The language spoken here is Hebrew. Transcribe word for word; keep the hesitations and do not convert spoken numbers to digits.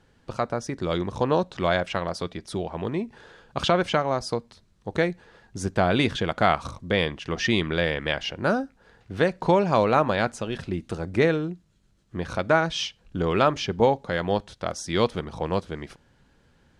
מהפכה תעשית, לא היו מכונות, לא היה אפשר לעשות ייצור המוני, עכשיו אפשר לעשות, אוקיי? זה תהליך שלקח בין שלושים למאה שנה, וכל העולם היה צריך להתרגל מחדש לעולם שבו קיימות תעשיות ומכונות ומפעלים.